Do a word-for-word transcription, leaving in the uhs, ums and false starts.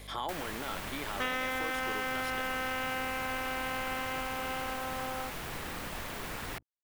हांव म्हणना की हांवें एफर्ट्स करूंक नासले.